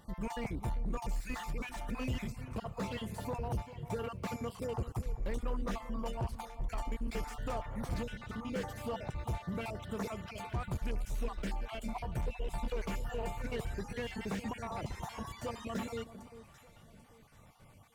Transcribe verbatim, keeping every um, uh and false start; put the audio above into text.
green, no secret, please. Papa ain't soft, get up in the hood, ain't no nothing lost. Got me mixed up, you drink the mix up. Mad cause I got my dick sucked, and my balls lit, all fit, the game is mine. I'm stuck my nigga.